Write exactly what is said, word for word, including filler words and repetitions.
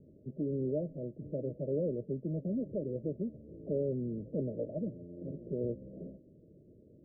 continuidad al que se ha desarrollado en los últimos años, claro, eso sí, con, con novedades, porque